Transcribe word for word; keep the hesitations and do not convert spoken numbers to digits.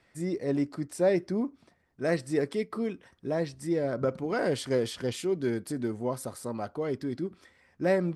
dis, elle écoute ça et tout. Là, je dis, OK, cool. Là, je dis, euh, ben pour elle, je serais, je serais chaud de, tu sais, de voir ça ressemble à quoi et tout et tout. Là, elle me